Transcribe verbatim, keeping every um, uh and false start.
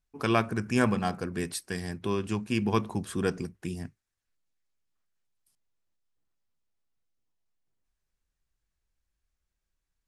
कलाकृतियां बनाकर बेचते हैं, तो जो कि बहुत खूबसूरत लगती हैं।